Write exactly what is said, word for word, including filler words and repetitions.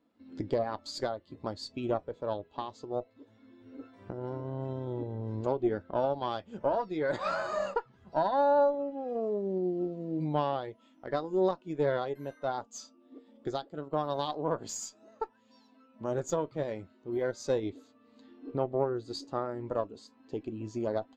the gaps. Gotta keep my speed up if at all possible. Um, oh dear. Oh my. Oh dear. Oh my. I got a little lucky there, I admit that. Because that could have gone a lot worse. But it's okay. We are safe. No borders this time, but I'll just take it easy. I got